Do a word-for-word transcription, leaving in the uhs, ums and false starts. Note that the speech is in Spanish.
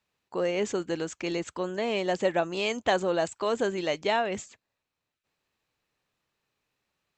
De esos de los que le esconde las herramientas o las cosas y las llaves.